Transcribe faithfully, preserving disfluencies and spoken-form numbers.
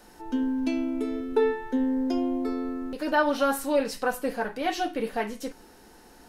И когда вы уже освоились в простых арпеджио, переходите